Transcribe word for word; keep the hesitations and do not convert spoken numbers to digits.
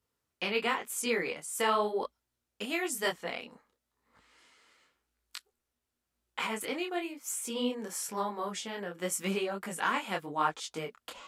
And it got serious. So here's the thing. Has anybody seen the slow motion of this video? Because I have watched it